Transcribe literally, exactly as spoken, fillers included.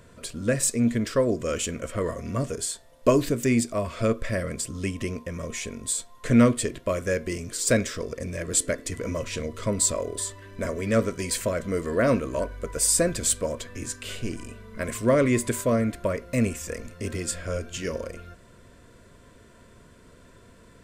less in control version of her own mother's. Both of these are her parents' leading emotions, connoted by their being central in their respective emotional consoles. Now, we know that these five move around a lot, but the center spot is key. And if Riley is defined by anything, it is her joy.